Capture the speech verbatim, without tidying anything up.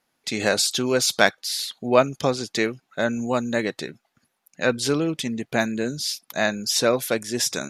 Absolute independence has two aspects, one positive and one negative: absolute independence and self-existence.